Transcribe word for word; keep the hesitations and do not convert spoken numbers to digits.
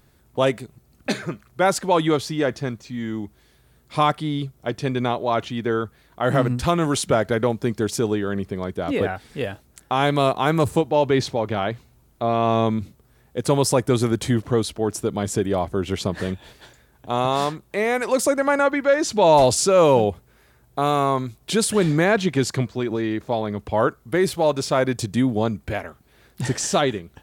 Like, basketball, U F C, I tend to... Hockey, I tend to not watch either. I have mm-hmm. a ton of respect. I don't think they're silly or anything like that. Yeah, but yeah. I'm a, I'm a football, baseball guy. Um, it's almost like those are the two pro sports that my city offers or something. um, and it looks like there might not be baseball. So um, just when Magic is completely falling apart, baseball decided to do one better. It's exciting.